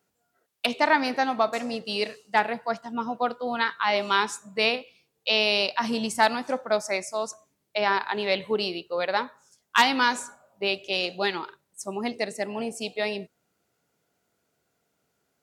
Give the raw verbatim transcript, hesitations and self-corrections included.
Esta herramienta nos va a permitir dar respuestas más oportunas, además de eh, agilizar nuestros procesos eh, a, a nivel jurídico, ¿verdad? Además de que, bueno, somos el tercer municipio en